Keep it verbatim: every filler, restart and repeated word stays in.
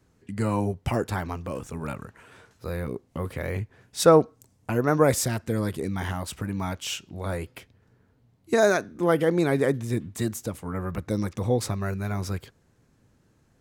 go part-time on both or whatever. I was like, okay. So I remember I sat there like in my house pretty much like, yeah, that, like, I mean, I, I did, did stuff or whatever, but then like the whole summer, and then I was like,